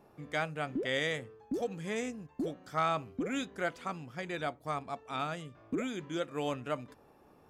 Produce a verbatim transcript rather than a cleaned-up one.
การรังแกข่มเหงคุกคามหรือกระทำให้ได้รับความอับอายหรือเดือดร้อนรำ